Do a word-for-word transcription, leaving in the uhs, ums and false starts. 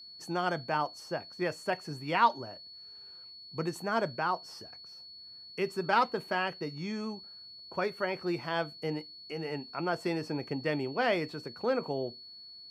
It's not about sex. Yes, sex is the outlet, but it's not about sex. It's about the fact that you, quite frankly, have, in, in, in I'm not saying this in a condemning way, it's just a clinical